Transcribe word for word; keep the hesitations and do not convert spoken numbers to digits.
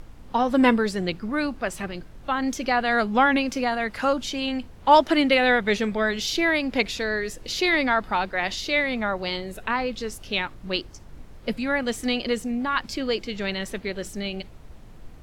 all the members in the group, us having fun together, learning together, coaching, all putting together a vision board, sharing pictures, sharing our progress, sharing our wins. I just can't wait. If you are listening, it is not too late to join us if you're listening